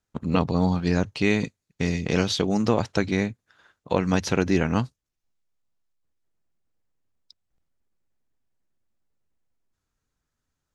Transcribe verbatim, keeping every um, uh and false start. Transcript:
No podemos olvidar que eh, era el segundo hasta que All Might se retira, ¿no?